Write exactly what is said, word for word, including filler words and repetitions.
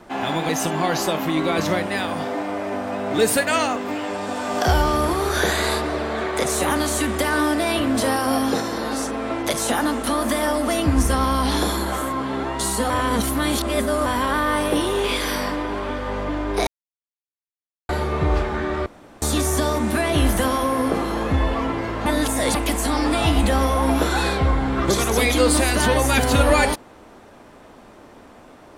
I'm gonna get some hard stuff for you guys right now. Listen up. Oh, they're trying to shoot down angels. They're trying to pull their wings off. So off my head away. She's so brave though. It's like a tornado. We're gonna wave those hands from the left to the right.